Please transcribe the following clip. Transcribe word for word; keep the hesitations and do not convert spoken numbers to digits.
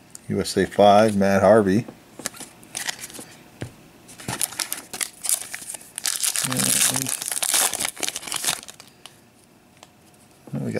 U S A five, Matt Harvey. And we got